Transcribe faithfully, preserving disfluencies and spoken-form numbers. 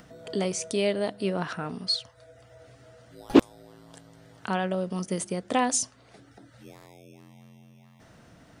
la izquierda y bajamos. Ahora lo vemos desde atrás.